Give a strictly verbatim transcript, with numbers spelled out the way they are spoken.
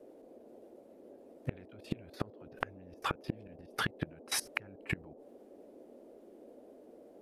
Elle est aussi le centre administratif du district de Tskhaltubo.